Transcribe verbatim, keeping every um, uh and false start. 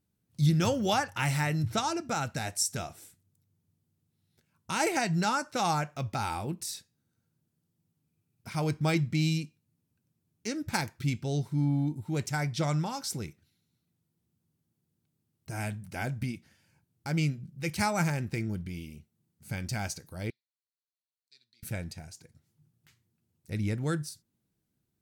You know what? I hadn't thought about that stuff. I had not thought about how it might be impact people who who attack Jon Moxley. That that'd be, I mean, the Callahan thing would be fantastic, right? It'd be fantastic. Eddie Edwards?